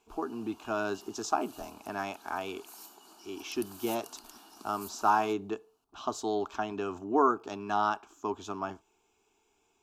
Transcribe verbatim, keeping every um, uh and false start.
important because it's a side thing, and I, I it should get um, side hustle kind of work and not focus on my